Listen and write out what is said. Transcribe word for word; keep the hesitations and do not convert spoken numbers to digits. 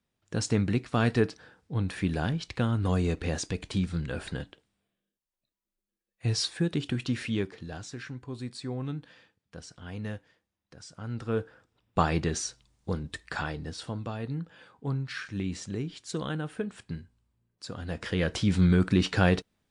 das den Blick weitet und vielleicht gar neue Perspektiven öffnet. Es führt dich durch die vier klassischen Positionen, das eine, das andere, beides und keines von beiden, und schließlich zu einer fünften, zu einer kreativen Möglichkeit,